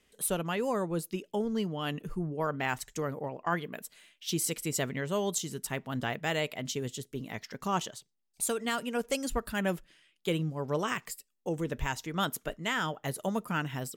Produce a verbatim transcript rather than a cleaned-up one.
Sotomayor was the only one who wore a mask during oral arguments. She's sixty-seven years old. She's a type one diabetic, and she was just being extra cautious. So now, you know, things were kind of getting more relaxed over the past few months. But now, as Omicron has